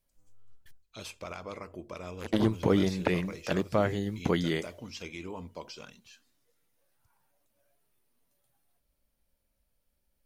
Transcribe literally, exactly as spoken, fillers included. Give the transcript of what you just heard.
Esperava recuperar les bones gràcies del rei Jordi i intentar aconseguir-ho en pocs anys.